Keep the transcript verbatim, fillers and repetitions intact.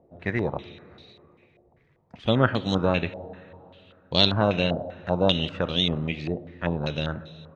كثيرة، فما حكم ذلك؟ وهل هذا أذان شرعي مجزئ عن الأذان